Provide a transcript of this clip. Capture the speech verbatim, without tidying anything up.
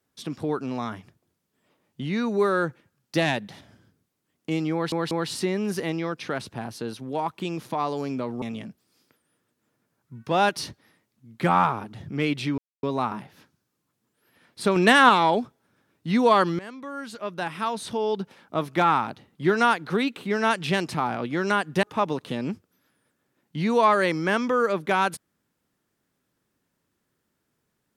Most important line. You were dead in your, your, your sins and your trespasses, walking, following the canyon. But God made you alive. So now you are members of the household of God. You're not Greek, you're not Gentile, you're not publican. You are a member of God's